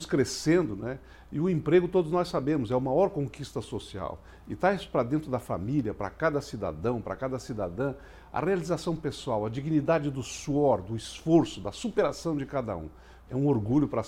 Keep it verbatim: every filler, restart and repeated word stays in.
crescendo, né? E o emprego, todos nós sabemos, é a maior conquista social. E traz para dentro da família, para cada cidadão, para cada cidadã, a realização pessoal, a dignidade do suor, do esforço, da superação de cada um. É um orgulho para